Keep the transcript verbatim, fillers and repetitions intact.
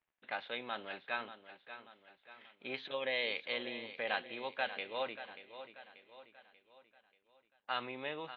el caso de Immanuel Kant, y sobre el imperativo categórico. A mí me gusta